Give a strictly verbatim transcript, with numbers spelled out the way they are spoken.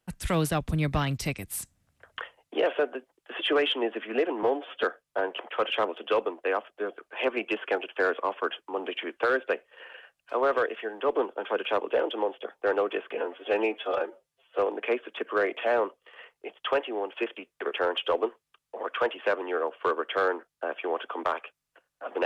that throws up when you're buying tickets? Yes, yeah, so the, the situation is if you live in Munster and can try to travel to Dublin, they offer there's heavily discounted fares offered Monday through Thursday. However, if you're in Dublin and try to travel down to Munster, there are no discounts at any time. So in the case of Tipperary Town, it's twenty-one fifty to return to Dublin, or twenty-seven euro for a return uh, if you want to come back